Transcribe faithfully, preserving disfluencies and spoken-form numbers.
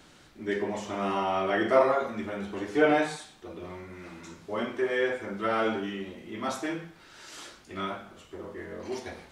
de cómo suena la guitarra en diferentes posiciones, tanto en puente, central y, y mástil. Y nada, espero que os guste.